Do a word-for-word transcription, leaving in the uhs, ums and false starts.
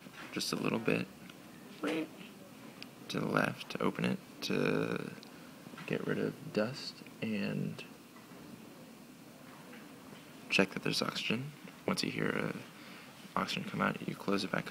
just a little bit to the left to open it to get rid of dust and check that there's oxygen. Once you hear uh, oxygen come out, you close it back up.